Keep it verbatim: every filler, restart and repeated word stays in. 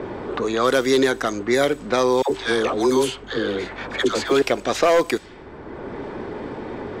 Y ahora viene a cambiar, dado eh, algunas eh, situaciones que han pasado, que